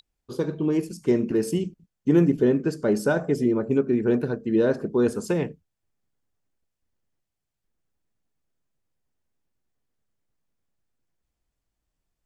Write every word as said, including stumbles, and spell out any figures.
O sea que tú me dices que entre sí tienen diferentes paisajes y me imagino que diferentes actividades que puedes hacer.